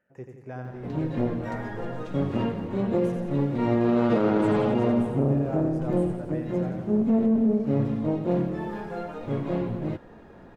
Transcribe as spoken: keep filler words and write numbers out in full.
tetiklendiğini realizasyonda benzer